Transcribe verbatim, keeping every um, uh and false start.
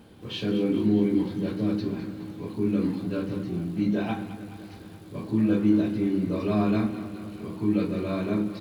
وشر الأمور محدثاتها وكل محدثة بدعة وكل بدعة ضلالة وكل ضلالة